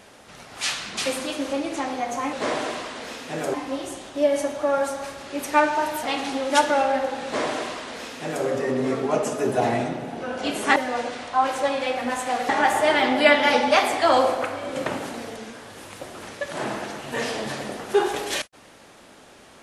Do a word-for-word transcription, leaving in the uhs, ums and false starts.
Excuse me, can you tell me the time? Hello. Please? Yes, of course. It's half past. Thank you, no problem. Hello, Jenny. What's the time? It's hello. Oh, it's very late. I must go. Half past seven. We are late. Let's go.